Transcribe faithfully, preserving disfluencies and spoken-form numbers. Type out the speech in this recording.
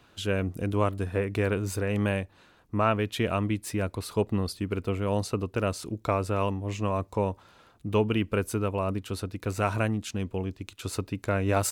že Eduard Heger zrejme má väčšie ambície ako schopnosti, pretože on sa doteraz ukázal možno ako dobrý predseda vlády, čo sa týka zahraničnej politiky, čo sa týka jasného